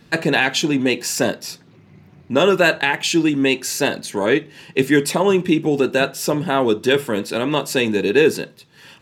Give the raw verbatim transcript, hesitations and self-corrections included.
that can actually make sense. None of that actually makes sense, right? If you're telling people that that's somehow a difference, and I'm not saying that it isn't,